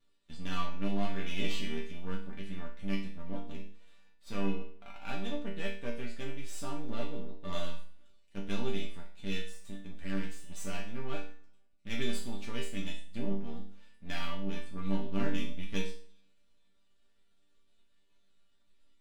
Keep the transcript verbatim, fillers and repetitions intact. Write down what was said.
is now no longer the issue if you work if you are connected remotely. So I'm going to predict that there's going to be some level of ability for kids to, and parents to decide, you know what, maybe the school choice thing is doable now with remote learning, because